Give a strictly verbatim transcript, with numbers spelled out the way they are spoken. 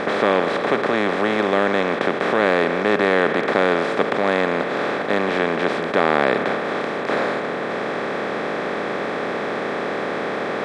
So quickly relearning to pray midair because the plane engine just died.